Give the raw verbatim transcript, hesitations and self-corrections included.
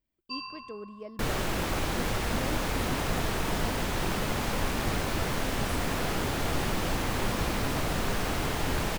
equatorial